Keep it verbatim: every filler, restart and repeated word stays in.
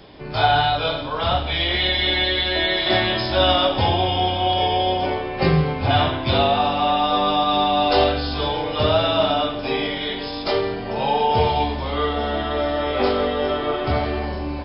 By the promise of old, how God so loved this whole world.